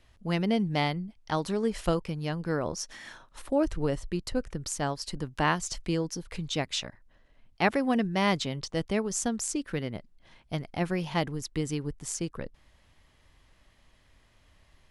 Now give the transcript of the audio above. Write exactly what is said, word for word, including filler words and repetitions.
Women and men, elderly folk and young girls, forthwith betook themselves to the vast fields of conjecture. Everyone imagined that there was some secret in it, and every head was busy with the secret.